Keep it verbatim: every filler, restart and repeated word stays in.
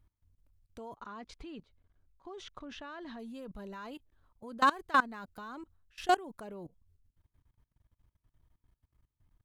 તો આજથી જ ખુશખુશાલ હૈયે ભલાઈ, ઉદારતાના કામ શરૂ કરો.